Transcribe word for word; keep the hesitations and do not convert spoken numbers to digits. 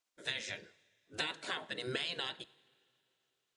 vision. That company may not